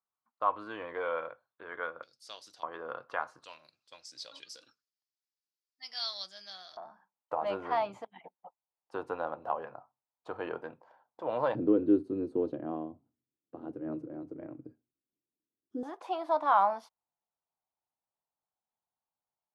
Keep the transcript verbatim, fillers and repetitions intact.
他不是有一个有一个肇事逃逸的驾驶撞撞死小学生，那个我真的每看一次没错，这真的蛮讨厌的，就会有点，就网络上有很多人就是真的说想要把他怎么样怎么样怎么样的。可是听说他好像是